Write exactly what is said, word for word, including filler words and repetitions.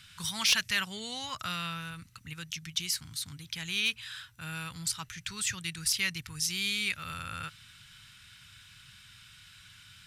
Grand Châtellerault, euh, comme les votes du budget sont, sont décalés, euh, on sera plutôt sur des dossiers à déposer euh,